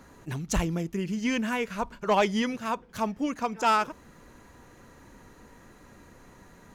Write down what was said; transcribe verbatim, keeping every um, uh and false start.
น้ำใจไมตรีที่ยื่นให้ครับรอยยิ้มครับคำพูดคำจาครับ